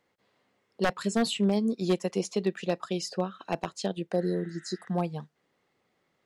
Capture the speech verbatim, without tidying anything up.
La présence humaine y est attestée depuis la préhistoire à partir du Paléolithique moyen.